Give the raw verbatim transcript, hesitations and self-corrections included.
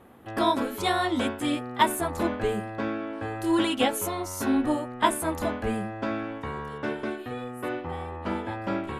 Quand revient l'été à Saint-Tropez, tous les garçons sont beaux à Saint-Tropez.